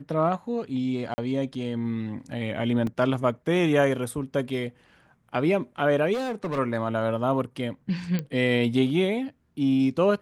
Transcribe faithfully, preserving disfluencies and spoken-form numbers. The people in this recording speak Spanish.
trabajo y había que mm, eh, alimentar las bacterias y resulta que había, a ver, había harto problema, la verdad, porque eh, llegué y todo